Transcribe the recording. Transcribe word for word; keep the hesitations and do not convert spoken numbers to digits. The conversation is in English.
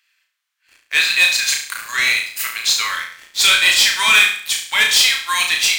It's, it's, it's a great flipping story. So and she wrote it, when she wrote it, she